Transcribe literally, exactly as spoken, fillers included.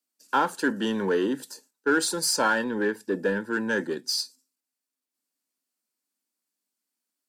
After being waived, Person signed with the Denver Nuggets.